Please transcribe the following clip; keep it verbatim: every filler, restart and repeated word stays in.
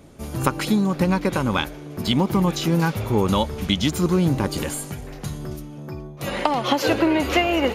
作品を手掛けたのは地元の中学校の美術部員たちです。あ、発色めっちゃいいで